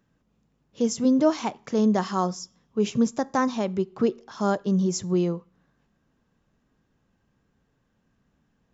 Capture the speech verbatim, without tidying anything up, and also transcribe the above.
his widow had claimed the house, which Mister Tan had bequeathed her in his will.